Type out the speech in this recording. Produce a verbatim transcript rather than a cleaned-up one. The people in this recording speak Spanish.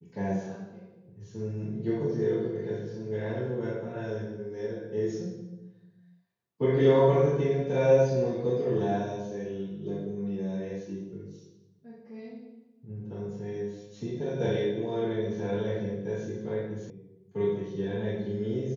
Casa es un yo considero que mi casa es un gran lugar para defender eso, porque luego aparte tiene entradas muy controladas el la comunidad y así, pues. Okey. Entonces, sí trataría como de organizar a la gente así para que se protegieran aquí mismo.